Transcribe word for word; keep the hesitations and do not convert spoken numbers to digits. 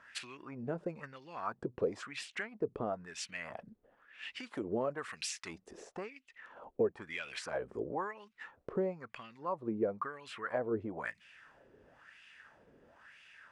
absolutely nothing in the law to place restraint upon this man. He could wander from state to state or to the other side of the world, preying upon lovely young girls wherever he went.